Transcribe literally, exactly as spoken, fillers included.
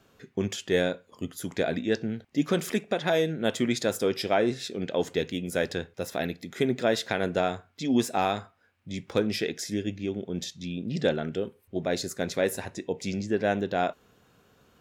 und der Rückzug der Alliierten. Die Konfliktparteien, natürlich das Deutsche Reich und auf der Gegenseite das Vereinigte Königreich, Kanada, die U S A, die polnische Exilregierung und die Niederlande. Wobei ich jetzt gar nicht weiß, ob die Niederlande da